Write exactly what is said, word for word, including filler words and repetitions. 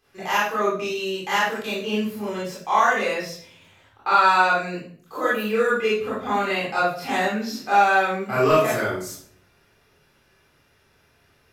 Afrobeat, African-influenced artists. Um, Courtney, you're a big proponent of Tems. Um, I love Tems.